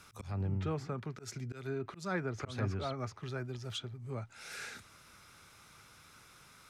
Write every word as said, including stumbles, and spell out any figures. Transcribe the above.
kochanym... Joe Sample to jest lider Crusaders. Crusaders. A nas Crusaders zawsze była